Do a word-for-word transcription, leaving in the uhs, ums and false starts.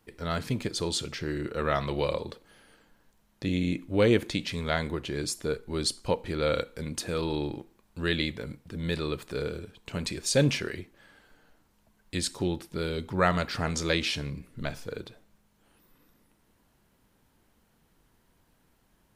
and I think it's also true around the world, the way of teaching languages that was popular until really the, the middle of the twentieth century is called the grammar translation method.